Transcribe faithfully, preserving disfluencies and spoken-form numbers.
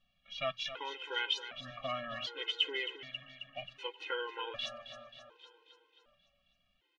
Such contrast requires extreme ophthalmology.